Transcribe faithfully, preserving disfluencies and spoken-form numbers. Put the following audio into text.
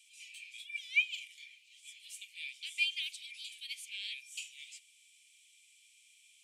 All right. I'm being not told off for this, man.